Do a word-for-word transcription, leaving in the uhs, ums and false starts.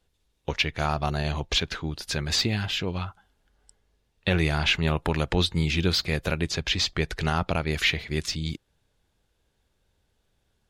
očekávaného předchůdce Mesiášova? Eliáš měl podle pozdní židovské tradice přispět k nápravě všech věcí